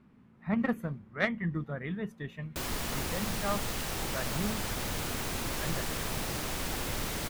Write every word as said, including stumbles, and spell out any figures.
Henderson went into the railway station and sent out the news to London.